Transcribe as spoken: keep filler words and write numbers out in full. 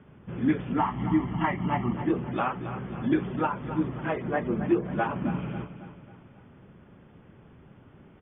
Lips locked real tight like a zip lock. Lips locked real tight like a zip lock.